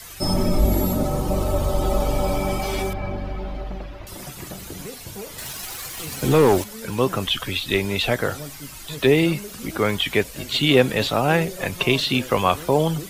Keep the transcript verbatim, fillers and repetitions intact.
Hello and welcome to Crazy Danish Hacker. Today we're going to get the T M S I and K C from our phone